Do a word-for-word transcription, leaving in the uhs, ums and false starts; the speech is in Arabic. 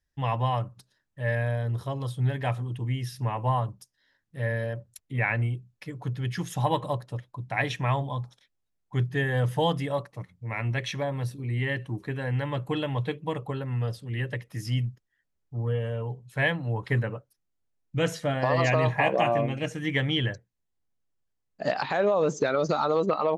مع بعض، آه نخلص ونرجع في الأتوبيس مع بعض. آه يعني ك- كنت بتشوف صحابك أكتر، كنت عايش معاهم أكتر، كنت فاضي أكتر، ما عندكش بقى مسؤوليات وكده. إنما كل ما تكبر كل ما مسؤولياتك تزيد، وفاهم وكده بقى. بس اه فيعني الحياة صراحة بتاعت أنا المدرسة دي جميلة. حلوة، بس يعني مثلا أنا مثلا أنا